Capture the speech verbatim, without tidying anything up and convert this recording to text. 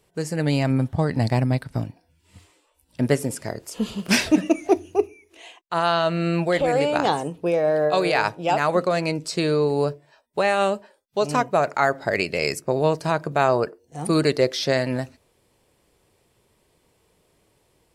Listen to me. I'm important. I got a microphone and business cards. um, where Carrying do we leave on. We're, oh, yeah. Yep. Now we're going into, well, we'll mm. talk about our party days, but we'll talk about yeah. food addiction.